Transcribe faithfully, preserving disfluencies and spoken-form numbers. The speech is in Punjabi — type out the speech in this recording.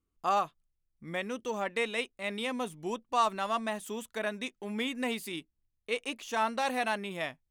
ਆਹ! ਮੈਨੂੰ ਤੁਹਾਡੇ ਲਈ ਇੰਨੀਆਂ ਮਜ਼ਬੂਤ ਭਾਵਨਾਵਾਂ ਮਹਿਸੂਸ ਕਰਨ ਦੀ ਉਮੀਦ ਨਹੀਂ ਸੀ। ਇਹ ਇੱਕ ਸ਼ਾਨਦਾਰ ਹੈਰਾਨੀ ਹੈ।